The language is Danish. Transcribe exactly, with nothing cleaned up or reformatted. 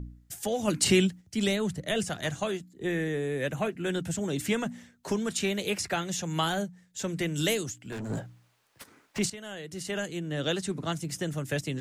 forhold til de laveste. Altså, at højt, øh, at højt lønnede personer i et firma kun må tjene x gange så meget som den lavest lønnede. Det, sender, det sætter en relativ begrænsning i stedet for en fast